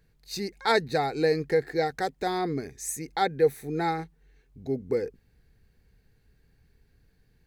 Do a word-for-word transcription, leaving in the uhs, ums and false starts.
Tsi adza le ŋkekea katã me si aɖe fu na gogbe.